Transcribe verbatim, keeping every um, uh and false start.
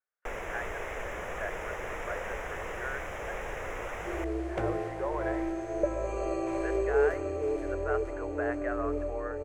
How's she going, eh? This guy is about to go back out on tour.